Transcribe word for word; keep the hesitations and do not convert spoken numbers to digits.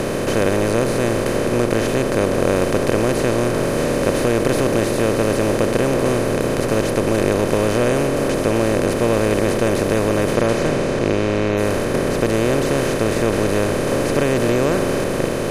організації. Ми прийшли, щоб підтримати його, щоб своєю присутністю оказати йому підтримку, сказати, що ми його поважаємо, що ми з повагою ставимося до його праці і сподіваємося, що все буде справедливо.